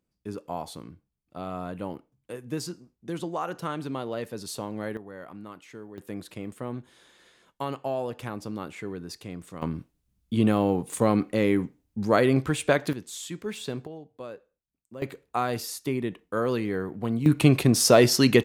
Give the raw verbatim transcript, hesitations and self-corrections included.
is awesome. Uh, I don't. This is, there's a lot of times in my life as a songwriter where I'm not sure where things came from. On all accounts, I'm not sure where this came from. You know, from a writing perspective, it's super simple, but like I stated earlier, when you can concisely get